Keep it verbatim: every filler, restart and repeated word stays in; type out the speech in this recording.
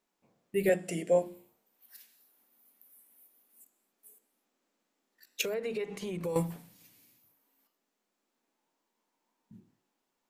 Di che tipo? Cioè di che tipo?